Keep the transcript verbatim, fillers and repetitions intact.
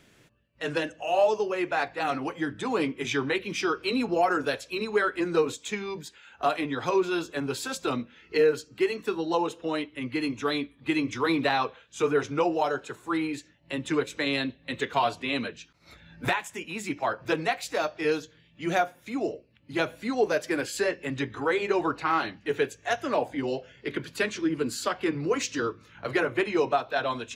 and then all the way back down. And what you're doing is you're making sure any water that's anywhere in those tubes, uh, in your hoses and the system is getting to the lowest point and getting drained, getting drained out, so there's no water to freeze and to expand and to cause damage. That's the easy part. The next step is you have fuel. You have fuel that's going to sit and degrade over time. If it's ethanol fuel, it could potentially even suck in moisture. I've got a video about that on the channel.